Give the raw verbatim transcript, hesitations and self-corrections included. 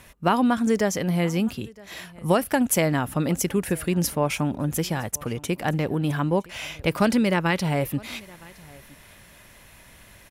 Warum machen Sie das in Helsinki? Wolfgang Zellner vom Institut für Friedensforschung und Sicherheitspolitik an der Uni Hamburg, der konnte mir da weiterhelfen.